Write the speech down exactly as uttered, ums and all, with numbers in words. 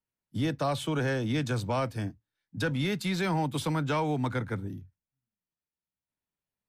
یہ تاثر ہے، یہ جذبات ہیں، جب یہ چیزیں ہوں تو سمجھ جاؤ وہ مکر کر رہی ہے۔